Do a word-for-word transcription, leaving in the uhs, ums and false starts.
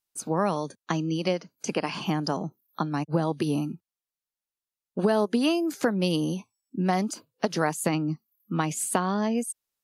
world, I needed to get a handle on my well-being. Well-being for me meant addressing my size